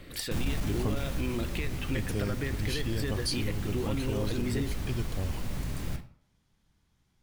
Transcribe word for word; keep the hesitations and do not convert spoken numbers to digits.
ثانيا هو كانت هناك طلبات كذلك زادت يأكدوا أنه الميزانية